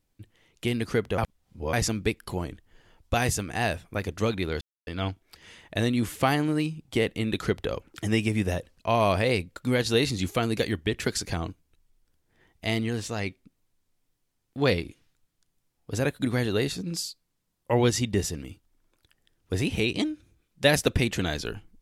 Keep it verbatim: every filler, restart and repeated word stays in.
get into crypto, buy some Bitcoin, buy some F, like a drug dealer, you know? And then you finally get into crypto, and they give you that, oh, hey, congratulations, you finally got your Bittrex account. And you're just like, wait, was that a congratulations? Or was he dissing me? Was he hating? That's the patronizer.